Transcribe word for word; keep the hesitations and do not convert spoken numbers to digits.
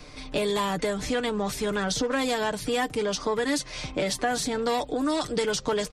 en la atención emocional. Subraya García que los jóvenes están siendo uno de los colectivos